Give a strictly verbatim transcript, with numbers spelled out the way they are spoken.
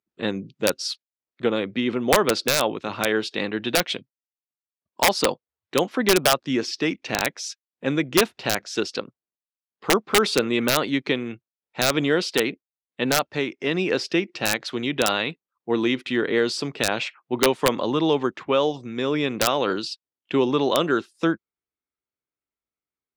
And that's going to be even more of us now with a higher standard deduction. Also, don't forget about the estate tax and the gift tax system. Per person, the amount you can have in your estate and not pay any estate tax when you die or leave to your heirs some cash will go from a little over twelve million dollars to a little under thirteen